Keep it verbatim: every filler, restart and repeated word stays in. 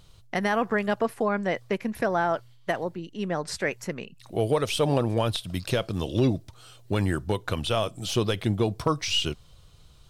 And that'll bring up a form that they can fill out that will be emailed straight to me. Well, what if someone wants to be kept in the loop when your book comes out so they can go purchase it?